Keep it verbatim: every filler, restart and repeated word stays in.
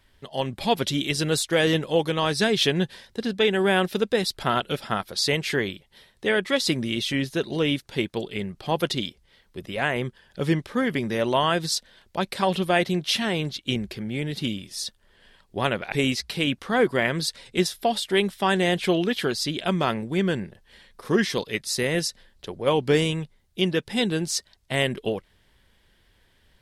On Poverty is an Australian organisation that has been around for the best part of half a century. They're addressing the issues that leave people in poverty, with the aim of improving their lives by cultivating change in communities. One of A P's key programs is fostering financial literacy among women, crucial, it says, to well-being, independence and autonomy.